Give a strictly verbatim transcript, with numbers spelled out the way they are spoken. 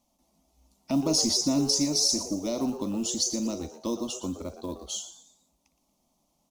Ambas instancias se jugaron con un sistema de todos contra todos.